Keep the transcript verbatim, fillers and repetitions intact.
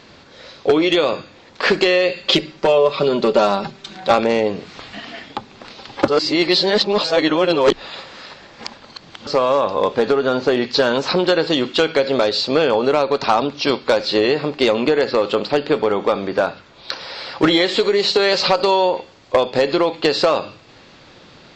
오히려 크게 기뻐하는도다. 아멘. 그래서 베드로전서 일 장 삼 절에서 육 절까지 말씀을 오늘하고 다음 주까지 함께 연결해서 좀 살펴보려고 합니다. 우리 예수 그리스도의 사도 베드로께서